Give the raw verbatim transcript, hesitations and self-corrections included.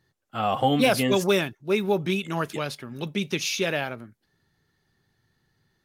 Uh, home yes, against... we'll win. We will beat Northwestern. We'll beat the shit out of them.